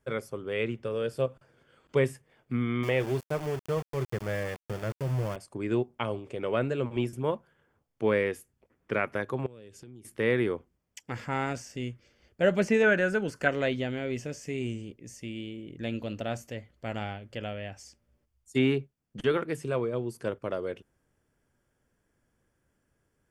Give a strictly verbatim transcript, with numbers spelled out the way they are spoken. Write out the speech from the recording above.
resolver y todo eso, pues me gusta mucho porque me suena como a Scooby-Doo, aunque no van de lo mismo, pues trata como de ese misterio. Ajá, sí. Pero pues sí deberías de buscarla y ya me avisas si, si la encontraste para que la veas. Sí, yo creo que sí la voy a buscar para verla.